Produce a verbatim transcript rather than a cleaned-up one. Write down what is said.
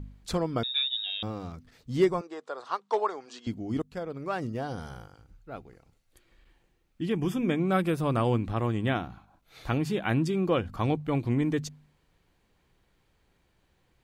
처럼 만 아, 이해관계에 따라서 한꺼번에 움직이고 이렇게 하려는 거 아니냐라고요. 이게 무슨 맥락에서 나온 발언이냐? 당시 안진걸 광우병 국민대책